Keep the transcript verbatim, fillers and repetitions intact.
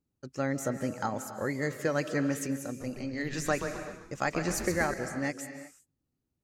learn something else, or you feel like you're missing something, and you're just like, if I could just figure out this next